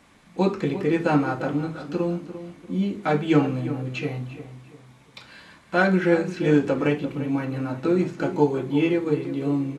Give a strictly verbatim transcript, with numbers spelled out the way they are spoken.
отклик резонаторных струн и объемное звучание. Также следует обратить внимание на то, из какого дерева сделан